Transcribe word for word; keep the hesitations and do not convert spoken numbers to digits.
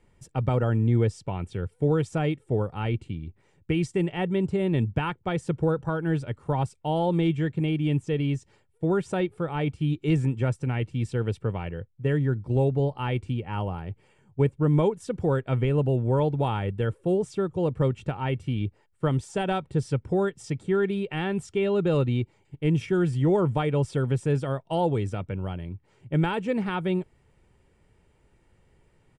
about our newest sponsor, Foresight for I T. Based in Edmonton and backed by support partners across all major Canadian cities, Foresight for I T isn't just an I T service provider. They're your global I T ally. With remote support available worldwide, their full-circle approach to I T, from setup to support, security, and scalability, ensures your vital services are always up and running. Imagine having